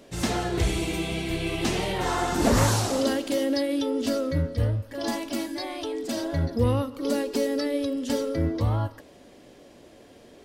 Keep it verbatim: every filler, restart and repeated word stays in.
Look like an angel. Look like an angel. Walk like an angel.